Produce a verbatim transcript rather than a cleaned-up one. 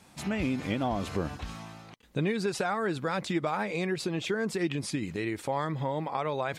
Maine in Osborne. The news this hour is brought to you by Anderson Insurance Agency. They do farm, home, auto, life,